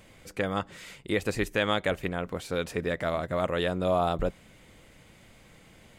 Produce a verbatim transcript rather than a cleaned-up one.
esquema y este sistema que al final pues el City acaba, acaba arrollando a